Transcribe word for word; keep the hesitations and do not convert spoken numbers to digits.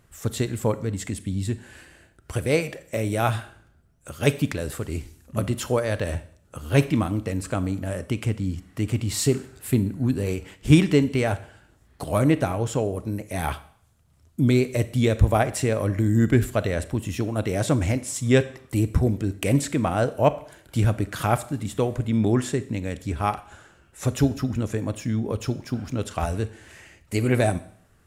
fortælle folk, hvad de skal spise. Privat er jeg rigtig glad for det, og det tror jeg da rigtig mange danskere mener, at det kan de, det kan de selv finde ud af. Hele den der grønne dagsorden er med, at de er på vej til at løbe fra deres positioner. Det er, som Hans siger, det er pumpet ganske meget op. De har bekræftet, de står på de målsætninger, de har for to tusind og femogtyve og to tusind og tredive. Det vil være